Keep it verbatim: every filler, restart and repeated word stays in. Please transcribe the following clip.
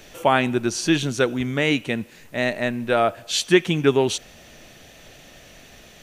Find the decisions that we make and, and, and uh, sticking to those